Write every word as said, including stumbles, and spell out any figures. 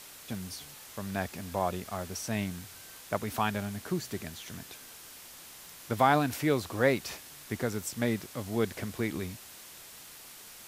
from neck and body are the same that we find in an acoustic instrument. The violin feels great because it's made of wood completely.